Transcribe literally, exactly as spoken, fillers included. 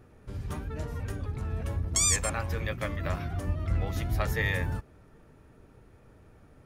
대단한 정력가입니다. 오십사 세에